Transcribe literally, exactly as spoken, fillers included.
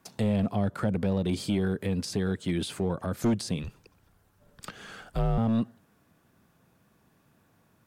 and our credibility here in Syracuse for our food scene. Um,